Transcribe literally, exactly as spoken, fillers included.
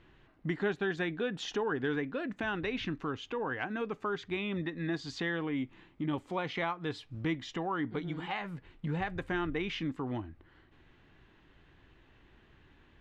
Because there's a good story. There's a good foundation for a story. I know the first game didn't necessarily, you know, flesh out this big story, but mm-hmm. you have you have the foundation for one.